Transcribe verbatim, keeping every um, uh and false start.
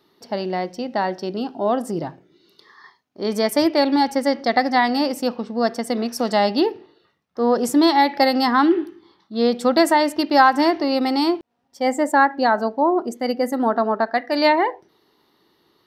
हरी इलायची, दालचीनी और ज़ीरा। ये जैसे ही तेल में अच्छे से चटक जाएंगे, इसकी खुशबू अच्छे से मिक्स हो जाएगी, तो इसमें ऐड करेंगे हम, ये छोटे साइज़ की प्याज है, तो ये मैंने छः से सात प्याज़ों को इस तरीके से मोटा मोटा कट कर लिया है।